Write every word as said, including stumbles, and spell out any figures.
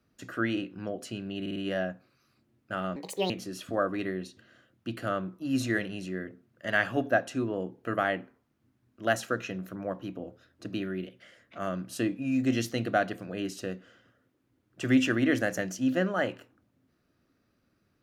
to create multimedia um, experiences for our readers become easier and easier. And I hope that too will provide less friction for more people to be reading. Um, so you could just think about different ways to to reach your readers in that sense. Even like